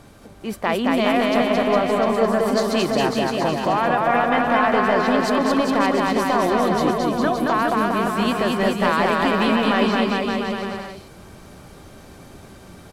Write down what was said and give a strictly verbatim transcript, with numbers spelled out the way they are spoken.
Está inédita a atuação desassistida. Conforme parlamentares, agentes comunitários de saúde não fazem visitas nesta área que vive mais de